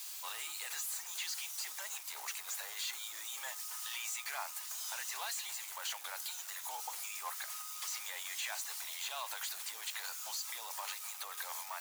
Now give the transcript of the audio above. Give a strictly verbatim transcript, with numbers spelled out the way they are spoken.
Лэй – это сценический псевдоним девушки, настоящее ее имя Лиззи Грант. Родилась Лиззи в небольшом городке недалеко от Нью-Йорка. Семья ее часто переезжала, так что девочка успела пожить не только в